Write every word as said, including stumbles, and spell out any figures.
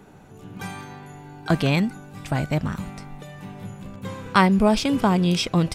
Again, dry them out. I'm brushing varnish onto